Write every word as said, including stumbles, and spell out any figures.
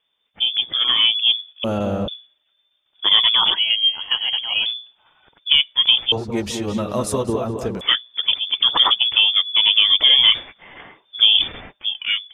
Uh, gives you and also the anthem.